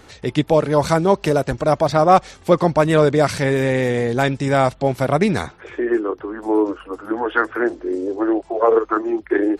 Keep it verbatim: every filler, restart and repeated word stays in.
Equipo riojano que la temporada pasada fue compañero de viaje de la entidad ponferradina. Sí, lo tuvimos, lo tuvimos enfrente. Y bueno, un jugador también que